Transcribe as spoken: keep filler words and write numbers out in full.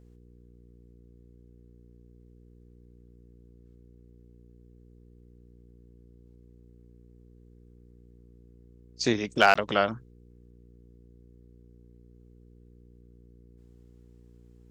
Sí, claro, claro.